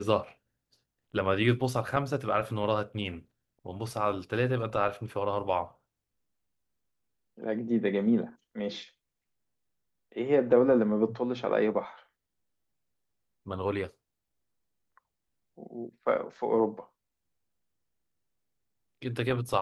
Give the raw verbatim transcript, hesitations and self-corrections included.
هزار. لما تيجي تبص على الخمسة تبقى عارف ان وراها اتنين، ونبص على التلاتة يبقى انت عارف ان في وراها أربعة. لا، جديدة جميلة، ماشي. ايه هي الدولة اللي ما بتطلش على اي بحر؟ منغوليا. وف- في اوروبا. انت كده